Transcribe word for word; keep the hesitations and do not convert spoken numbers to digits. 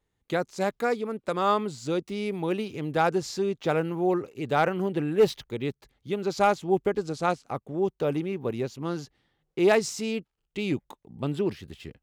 کیٛاہ ژٕ ہیٚککھا یِمَن تمام ذٲتی مٲلی اِمداد سۭتۍ چلن وول ادارن ہُنٛد لسٹ کٔرتھ یِم زٕساس ۄہُ پیٹھ زٕساس اکۄہُ تعلیٖمی ورۍ یَس مَنٛز اے آٮٔۍ سی ٹی یُک منظوٗر شُدٕ چھِ؟